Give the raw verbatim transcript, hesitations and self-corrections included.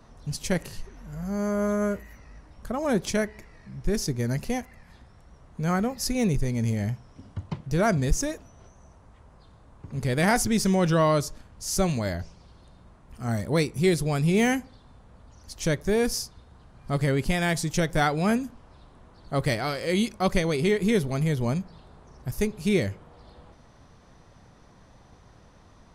Let's check. Uh, kind of want to check this again. I can't. No, I don't see anything in here. Did I miss it? Okay, there has to be some more drawers somewhere. All right, wait. Here's one here. Let's check this. Okay, we can't actually check that one. Okay. Uh, are you, okay, wait. Here, here's one. Here's one. I think here.